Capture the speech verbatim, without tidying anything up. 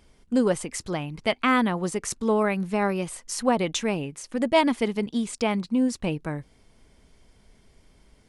Lewis explained that Anna was exploring various sweated trades for the benefit of an East End newspaper.